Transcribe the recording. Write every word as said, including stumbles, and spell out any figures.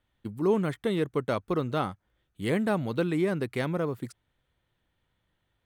இவ்ளோ நஷ்டம் ஏற்பட்ட அப்புறம் தான் ஏன்டா முதல்லயே அந்த கேமராவ ஃபிக்ஸ்